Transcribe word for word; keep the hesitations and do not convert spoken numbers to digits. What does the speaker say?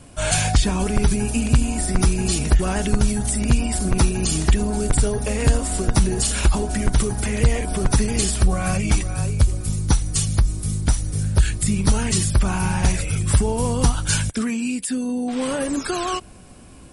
Shout it be easy. Why do you tease me? You do it so effortless. Hope you're prepared for this, right? T minus five, four, three, two, one, go.